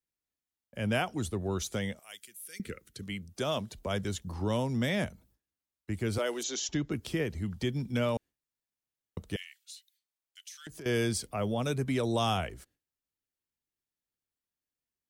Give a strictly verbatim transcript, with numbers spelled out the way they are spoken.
And that was the worst thing I could think of, to be dumped by this grown man, because I was a stupid kid who didn't know games. The truth is, I wanted to be alive.